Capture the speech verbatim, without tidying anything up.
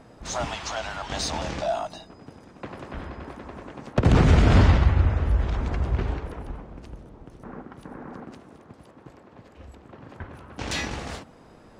Friendly Predator missile inbound.